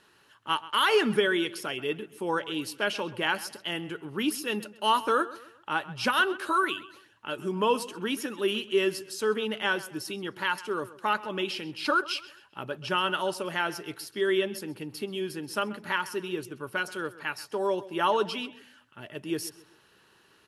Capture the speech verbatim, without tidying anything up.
Uh, I am very excited for a special guest and recent author, uh, John Curry, uh, who most recently is serving as the senior pastor of Proclamation Church. Uh, but John also has experience and continues in some capacity as the professor of pastoral theology uh, at the